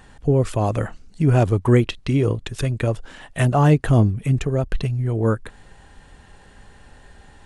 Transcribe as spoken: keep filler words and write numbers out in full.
Poor father, you have a great deal to think of, and I come interrupting your work.